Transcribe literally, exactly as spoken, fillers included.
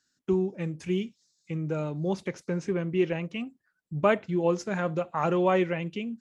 two, and three in the most expensive M B A ranking, but you also have the R O I ranking